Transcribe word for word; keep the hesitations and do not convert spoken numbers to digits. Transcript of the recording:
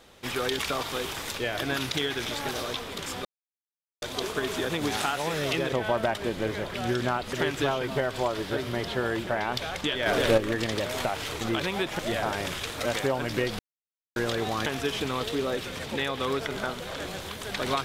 enjoy yourself, like, yeah. And then here they're just gonna like go crazy. I think we passed it in so far back that there's a, you're not really careful of it. Just make sure you crash. Yeah, yeah. That you're gonna get stuck. I think the yeah. time. That's okay. The only big really one transition. Though, if we like nail those and have like.